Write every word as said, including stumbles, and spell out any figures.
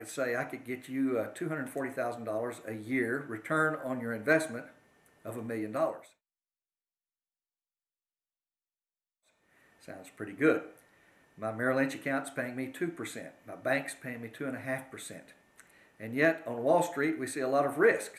say I could get you uh, two hundred forty thousand dollars a year return on your investment of a million dollars. Sounds pretty good. My Merrill Lynch account's paying me two percent. My bank's paying me two point five percent. And yet, on Wall Street, we see a lot of risks.